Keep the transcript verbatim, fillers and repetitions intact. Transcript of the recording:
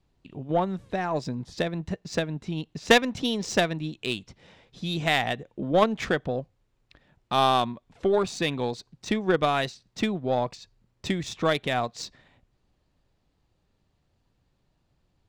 one thousand seventeen, seventeen seventy-eight. He had one triple, um, four singles, two ribeyes, two walks, two strikeouts,